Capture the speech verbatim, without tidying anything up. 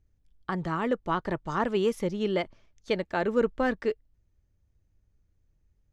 அந்த ஆளு பாக்குற பார்வையே சரியில்ல, எனக்கு அருவருப்பா இருக்கு.